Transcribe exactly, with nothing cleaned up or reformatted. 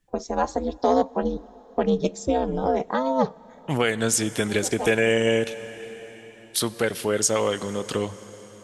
pues se va a salir todo por, por inyección, ¿no? De, ah, Bueno, sí, tendrías que tener super fuerza o algún otro